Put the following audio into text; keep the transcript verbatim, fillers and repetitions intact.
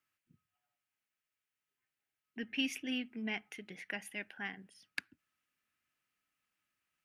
The Peace League met to discuss their plans.